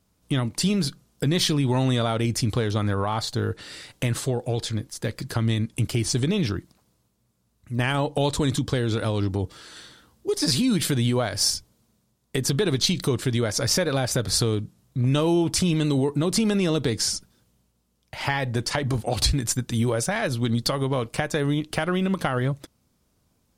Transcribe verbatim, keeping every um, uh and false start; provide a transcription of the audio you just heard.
you know, teams initially were only allowed eighteen players on their roster and four alternates that could come in in case of an injury. Now all twenty-two players are eligible, which is huge for the U S. It's a bit of a cheat code for the U S. I said it last episode. No team in the world, no team in the Olympics had the type of alternates that the U S has. When you talk about Katarina, Katarina Macario,